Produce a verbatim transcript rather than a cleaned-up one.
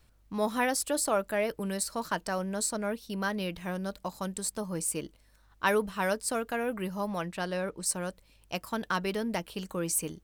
মহাৰাষ্ট্ৰ চৰকাৰে ঊনৈছ শ সাতাৱন্ন চনৰ সীমা নিৰ্ধাৰণত অসন্তুষ্ট হৈছিল আৰু ভাৰত চৰকাৰৰ গৃহ মন্ত্ৰালয়ৰ ওচৰত এখন আবেদন দাখিল কৰিছিল।